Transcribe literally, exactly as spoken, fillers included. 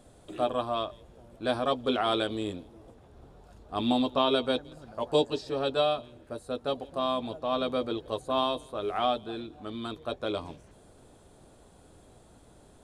قررها له رب العالمين. أما مطالبة حقوق الشهداء فستبقى مطالبة بالقصاص العادل ممن قتلهم.